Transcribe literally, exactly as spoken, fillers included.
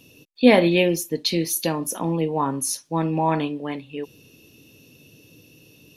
He had used the two stones only once, one morning when he